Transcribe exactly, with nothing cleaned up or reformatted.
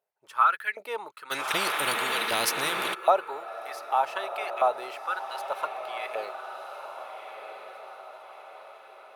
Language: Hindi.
झारखंड के मुख्यमंत्री रघुवर दास ने बुधवार को इस आशय के आदेश पर दस्तखत किए हैं।